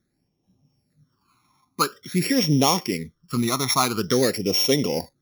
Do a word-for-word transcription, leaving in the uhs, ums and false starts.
But he hears knocking from the other side of the door to the single,